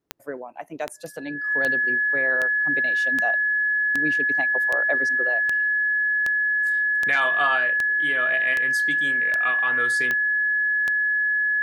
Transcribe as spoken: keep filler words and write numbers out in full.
everyone. I think that's just an incredibly rare combination that we should be thankful for every single day. Now, uh, you know, and, and speaking on those same